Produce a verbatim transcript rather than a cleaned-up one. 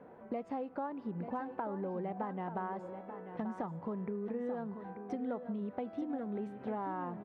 และใช้ก้อนหินขว้างเปาโลและบานาบัสทั้งสองคนรู้เรื่องจึงหลบหนีไปที่เมืองลิสตรา